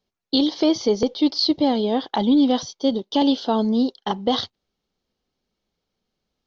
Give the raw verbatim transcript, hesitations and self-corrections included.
Il fait ses études supérieures à l'université de Californie à Berkeley.